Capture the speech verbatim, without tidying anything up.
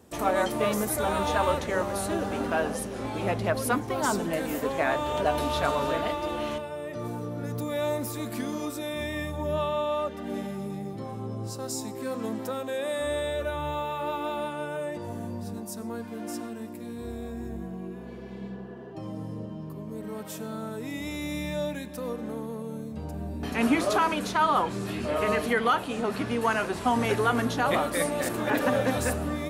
Called our famous limoncello tiramisu because we had to have something on the menu that had limoncello in it. Sassi che allontanerai senza mai pensare che come roccia io ritorno in te. And here's Tommy Cello, and if you're lucky, he'll give you one of his homemade limoncellos.